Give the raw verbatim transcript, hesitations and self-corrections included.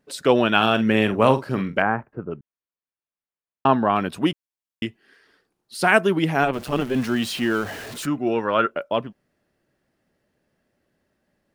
What's going on, man? Welcome back to the I'm Ron. It's week. Sadly, we have a ton of injuries here to go over. A lot of, a lot of people